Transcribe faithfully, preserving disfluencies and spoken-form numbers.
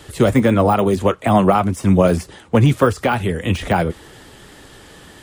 to, I think, in a lot of ways, what Allen Robinson was when he first got here in Chicago.